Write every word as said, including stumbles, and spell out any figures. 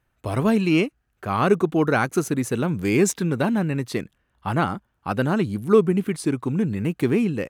பரவாயில்லையே! காருக்கு போடுற அக்செஸரீஸ் எல்லாம் வேஸ்ட்னு தான் நான் நினைச்சேன், ஆனா அதனால இவ்ளோ பெனிஃபிட்ஸ் இருக்கும்னு நினைக்கவே இல்ல.